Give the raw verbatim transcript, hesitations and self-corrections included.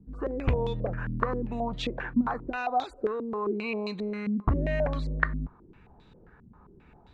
Sem roupa, sem boot, mas tava sorrindo em Deus.